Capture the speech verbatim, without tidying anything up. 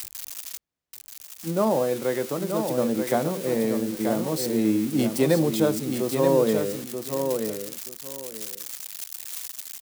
No, el reggaetón es no, latinoamericano, el reggaetón es latinoamericano eh, digamos, eh, y, digamos, y tiene muchas, y, incluso, y tiene muchas, eh, incluso, eh,